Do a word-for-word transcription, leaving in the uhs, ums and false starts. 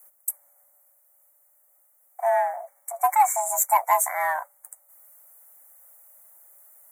Uh, I think I should just get this out.